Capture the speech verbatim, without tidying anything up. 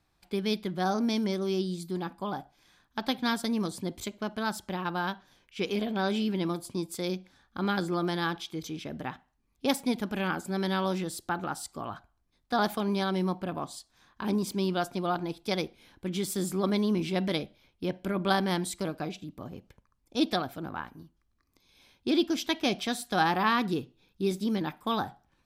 David velmi miluje jízdu na kole a tak nás ani moc nepřekvapila zpráva, že Irena leží v nemocnici a má zlomená čtyři žebra. Jasně to pro nás znamenalo, že spadla z kola. Telefon měla mimo provoz a ani jsme jí vlastně volat nechtěli, protože se zlomenými žebry je problémem skoro každý pohyb. I telefonování. Jelikož také často a rádi jezdíme na kole,